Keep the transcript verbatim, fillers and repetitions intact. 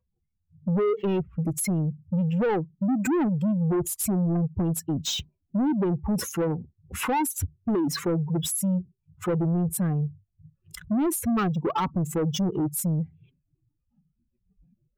wey help di team. Di draw di draw give both teams one point each, wey dem put for first place for Group C for di meantime. Next match go happen for June eighteenth.